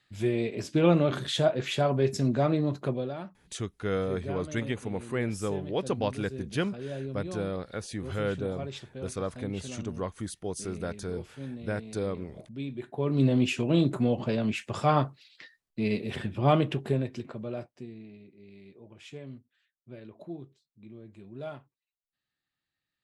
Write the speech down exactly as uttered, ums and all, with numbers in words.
והסביר לנו איך אפשר בעצם גם ללמוד קבלה. Took, uh, he was drinking from a friend's uh, water bottle at the gym, but uh, as you've heard, um, the South African Institute of Drug Free Sports says that uh, that um, בכל מיני מישורים כמו חיי המשפחה, חברה מתוקנת לקבלת אור השם והאלוקות, גילוי הגאולה.